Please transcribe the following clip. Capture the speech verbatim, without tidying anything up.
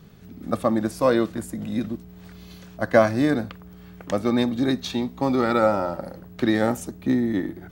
na família só eu ter seguido a carreira, mas eu lembro direitinho quando eu era criança que